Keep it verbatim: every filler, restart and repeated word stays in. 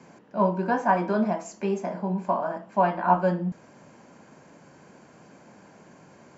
Oh, because I don't have space at home for a for an oven.